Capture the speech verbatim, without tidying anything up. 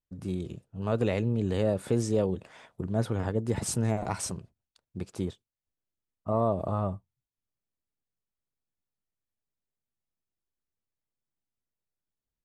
دي المواد العلمي اللي هي فيزياء وال- والماس والحاجات دي، حاسس ان هي احسن بكتير. اه اه.